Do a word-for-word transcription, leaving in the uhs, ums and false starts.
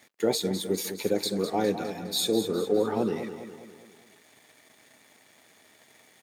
Dressings with cadexomer iodine, silver, or honey.